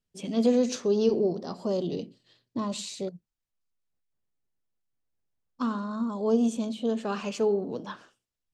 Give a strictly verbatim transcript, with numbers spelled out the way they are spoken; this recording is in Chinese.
钱，那就是除以五的汇率，那是啊，我以前去的时候还是五呢。